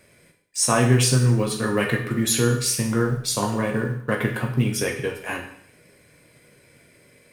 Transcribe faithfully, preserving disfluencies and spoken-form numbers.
Sigerson was a record producer, singer, songwriter, record company executive, and